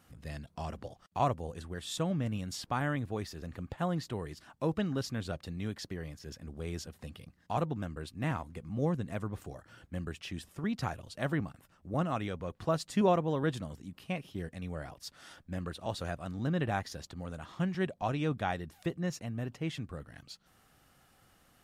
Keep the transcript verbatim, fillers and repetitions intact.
than Audible. Audible is where so many inspiring voices and compelling stories open listeners up to new experiences and ways of thinking. Audible members now get more than ever before. Members choose three titles every month, one audiobook plus two Audible originals that you can't hear anywhere else. Members also have unlimited access to more than one hundred audio-guided fitness and meditation programs.